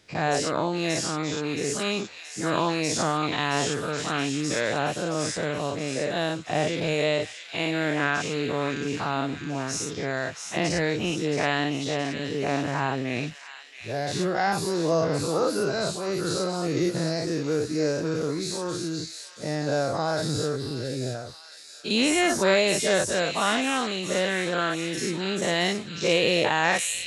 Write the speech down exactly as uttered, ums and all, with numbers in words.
Cause you're only as strong as you think. You're only as strong as your first-time user. That's the most critical thing. Get them educated, and you're naturally going to become more secure. And you're thinking again and again and again Academy. Yeah, you're absolutely welcome. So what's the best way for someone to get connected with the, with the resources and uh, products and services that you have? The easiest way is just to find me on LinkedIn or get on YouTube. LinkedIn, J A X